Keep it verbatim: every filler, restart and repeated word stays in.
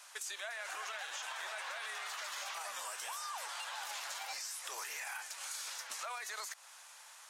Себя и окружающих, и так далее, и так далее. А, молодец. История. Давайте расскажем.